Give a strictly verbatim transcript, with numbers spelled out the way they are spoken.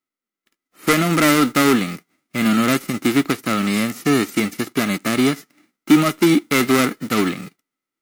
Fue nombrado Dowling en honor al científico estadounidense de ciencias planetarias Timothy Edward Dowling.